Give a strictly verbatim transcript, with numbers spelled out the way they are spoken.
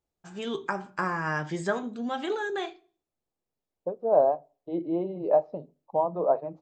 vil a a visão de uma vilã, né. Pois é. E e, assim, quando a gente